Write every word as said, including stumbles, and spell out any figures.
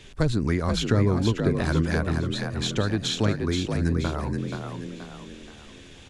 Presently, Ostrello looked at Adam Adams and started slightly and then bowed.